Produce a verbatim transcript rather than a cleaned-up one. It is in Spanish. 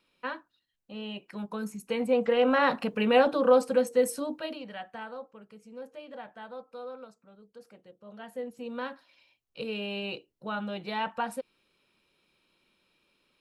eh, con consistencia en crema, que primero tu rostro esté súper hidratado, porque si no está hidratado, todos los productos que te pongas encima, eh, cuando ya pase